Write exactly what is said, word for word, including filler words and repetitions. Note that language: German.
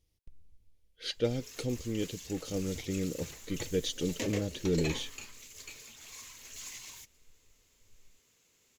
Stark komprimierte Programme klingen oft gequetscht und unnatürlich.